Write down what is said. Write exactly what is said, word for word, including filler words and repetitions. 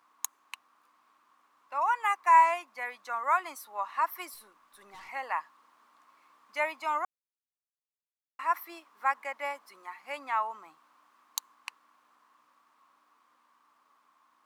Tawona kai Jerry John Rawlings wo Hafizu Dunyahela. Jerry John Rawlings Hafi Vagade Dunyahenya ome.